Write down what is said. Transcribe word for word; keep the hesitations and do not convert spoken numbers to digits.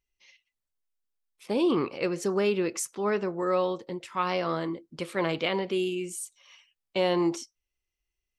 thing. It was a way to explore the world and try on different identities. And